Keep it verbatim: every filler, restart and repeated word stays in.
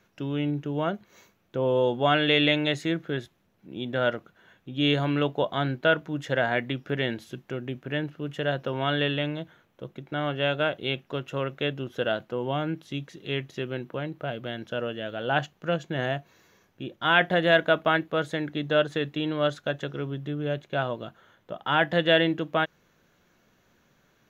Two into one, तो one ले लेंगे सिर्फ इधर, ये हम लोग को अंतर पूछ रहा है डिफरेंस, तो डिफरेंस पूछ रहा है तो वन ले लेंगे, तो कितना हो जाएगा एक को छोड़ के दूसरा, तो one six eight seven point five answer हो जाएगा। लास्ट प्रश्न है कि आठ हज़ार का पाँच परसेंट की दर से तीन वर्ष का चक्रवृद्धि ब्याज क्या होगा, तो आठ हज़ार इंटू पाँच